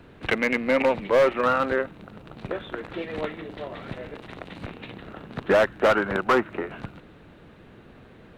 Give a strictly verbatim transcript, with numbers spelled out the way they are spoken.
Too many memos buzz around there? Yes, sir. Kenny, what you want? I had it. Jack got it in his briefcase.